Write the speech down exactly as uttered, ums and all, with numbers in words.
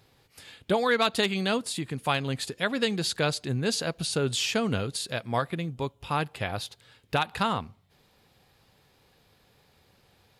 Don't worry about taking notes. You can find links to everything discussed in this episode's show notes at marketing book podcast dot com.